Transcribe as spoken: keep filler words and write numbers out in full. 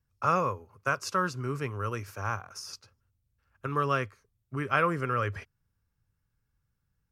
oh, that star's moving really fast. And we're like, we I don't even really pay